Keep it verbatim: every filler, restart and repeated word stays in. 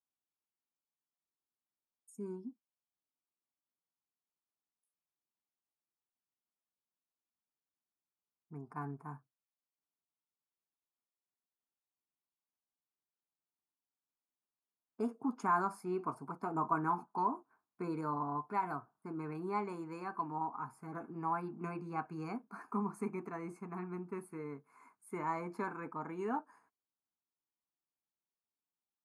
Sí, me encanta. He escuchado, sí, por supuesto, lo conozco, pero claro, se me venía la idea como hacer, no, i- no iría a pie, como sé que tradicionalmente se, se ha hecho el recorrido.